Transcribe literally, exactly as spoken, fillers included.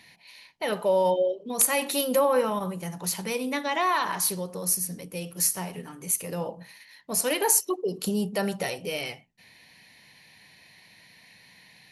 なんかこう、もう最近どうよ、みたいなこう喋りながら仕事を進めていくスタイルなんですけど、もうそれがすごく気に入ったみたいで、